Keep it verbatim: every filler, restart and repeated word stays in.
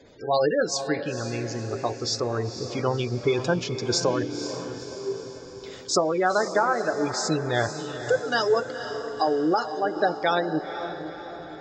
While it is freaking amazing without the story, if you don't even pay attention to the story. So yeah, that guy that we've seen there, doesn't that look a lot like that guy who